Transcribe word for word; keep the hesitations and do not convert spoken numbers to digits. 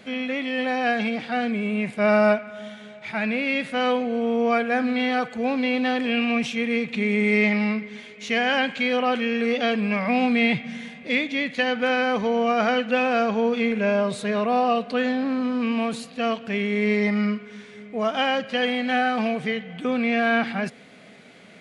لله حنيفا حنيفا ولم يك من المشركين شاكرا لأنعمه اجتباه وهداه إلى صراط مستقيم وآتيناه في الدنيا حسنة